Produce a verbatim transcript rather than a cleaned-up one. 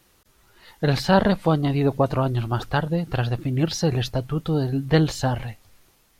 El Sarre fue añadido cuatro años más tarde tras definirse el estatuto del Sarre.